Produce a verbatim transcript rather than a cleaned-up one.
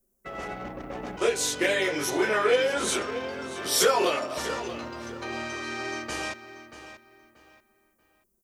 This game's winner is Zelda.